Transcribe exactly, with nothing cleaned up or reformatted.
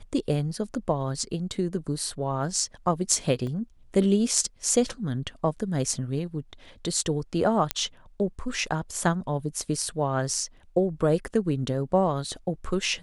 the ends of the bars into the voussoirs of its heading, the least settlement of the masonry would distort the arch, or push up some of its voussoirs, or break the window bars, or push